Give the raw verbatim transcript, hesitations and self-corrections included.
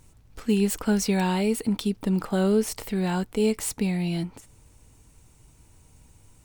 Please close your eyes and keep them closed throughout the experience.